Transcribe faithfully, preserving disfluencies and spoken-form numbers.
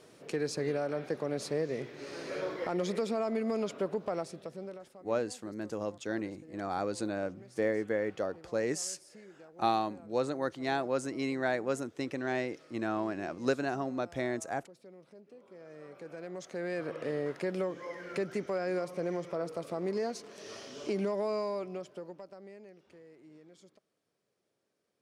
Quiere seguir adelante con ese E R E. A nosotros ahora mismo nos preocupa la situación de las familias. Was from a mental health journey. You know, I was in a very, very dark place. Um, wasn't working out, wasn't eating right, wasn't thinking right, you know, and living at home with my parents. After cuestión urgente que, que tenemos que ver eh, qué es lo, qué tipo de ayudas tenemos para estas familias y luego nos preocupa también el que y en eso está